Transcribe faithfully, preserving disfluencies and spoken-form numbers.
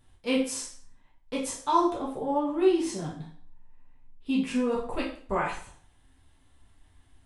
It's, it's out of all reason." He drew a quick breath.